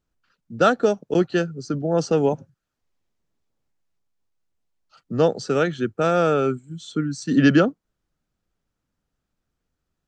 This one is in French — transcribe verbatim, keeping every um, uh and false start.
D'accord, ok, c'est bon à savoir. Non, c'est vrai que j'ai pas euh, vu celui-ci. Il est bien?